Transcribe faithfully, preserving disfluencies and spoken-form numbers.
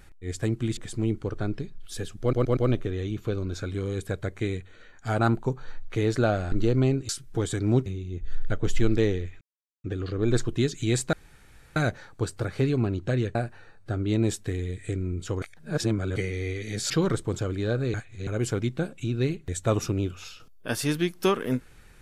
está implícito, que es muy importante. Se supone, supone que de ahí fue donde salió este ataque a Aramco, que es la en Yemen, pues en muy, la cuestión de, de los rebeldes hutíes, y esta pues tragedia humanitaria también este en sobre que es responsabilidad de Arabia Saudita y de Estados Unidos. Así es, Víctor. En...